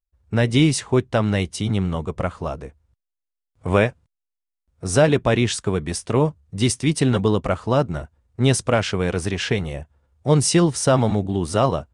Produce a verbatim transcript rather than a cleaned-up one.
надеясь хоть там найти немного прохлады. В зале парижского бистро действительно было прохладно. Не спрашивая разрешения, он сел в самом углу зала,